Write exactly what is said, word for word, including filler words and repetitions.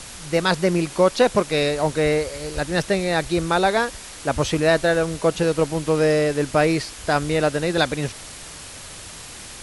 de más de mil coches, porque aunque la tienda esté aquí en Málaga, la posibilidad de traer un coche de otro punto de, del país también la tenéis, de la península